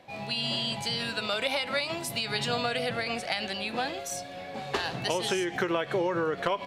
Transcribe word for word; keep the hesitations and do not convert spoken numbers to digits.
We do the Motorhead rings, the original Motorhead rings and the new ones. Uh, this also, is... you could like order a cup